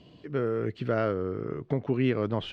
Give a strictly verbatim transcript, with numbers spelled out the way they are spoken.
euh, qui va euh, concourir dans ce